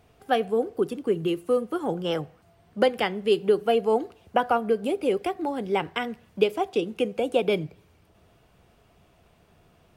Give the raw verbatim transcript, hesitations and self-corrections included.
vay vốn của chính quyền địa phương với hộ nghèo. Bên cạnh việc được vay vốn, bà còn được giới thiệu các mô hình làm ăn để phát triển kinh tế gia đình.